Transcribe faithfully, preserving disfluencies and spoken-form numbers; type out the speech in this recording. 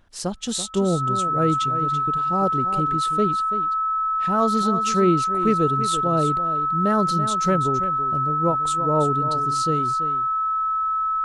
Such a storm was raging that he could hardly keep his feet. Houses and trees quivered and swayed, mountains trembled, and the rocks rolled into the sea.